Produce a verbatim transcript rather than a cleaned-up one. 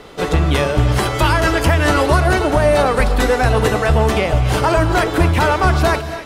Virginia. Fire in the cannon, water in the well, right through the valley with a rebel yell. I learned right quick how to march like